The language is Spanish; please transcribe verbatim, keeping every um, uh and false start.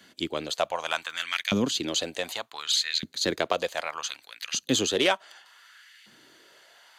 y cuando está por delante en el marcador, si no sentencia, pues es ser capaz de cerrar los encuentros. Eso sería